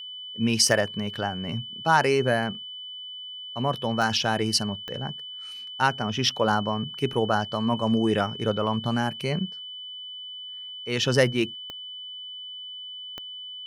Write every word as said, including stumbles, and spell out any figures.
mi szeretnék lenni. Pár éve a Martonvásári, hiszen ott élek, általános iskolában kipróbáltam magam újra irodalomtanárként, és az egyik